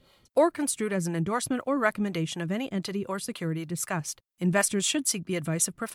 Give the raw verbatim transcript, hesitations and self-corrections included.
or construed as an endorsement or recommendation of any entity or security discussed. Investors should seek the advice of professionals.